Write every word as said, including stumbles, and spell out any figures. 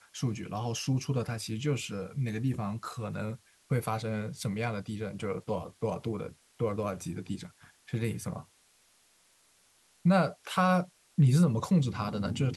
数据，然后输出的它其实就是哪个地方可能会发生什么样的地震，就是多少多少度的多少多少级的地震，是这意思吗？那它你是怎么控制它的呢？就是